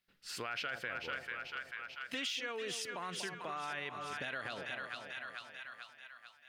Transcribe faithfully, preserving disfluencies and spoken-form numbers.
Slash iFanboy. This show is sponsored by BetterHelp. BetterHelp. BetterHelp. BetterHelp.